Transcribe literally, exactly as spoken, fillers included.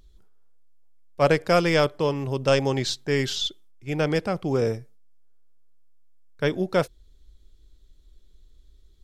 Parekaliau ton ho daimonisteis hina metatue. Kai uka